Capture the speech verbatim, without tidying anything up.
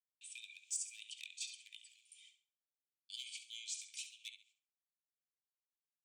filaments to make it, which is pretty cool. You can use the colour